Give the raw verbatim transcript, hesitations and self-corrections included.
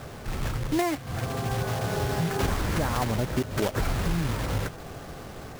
แน่ยาวมาแล้วคิดปวด